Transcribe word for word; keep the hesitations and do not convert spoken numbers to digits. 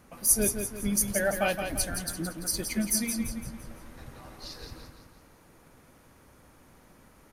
Opposite, please clarify the concerns from your constituency.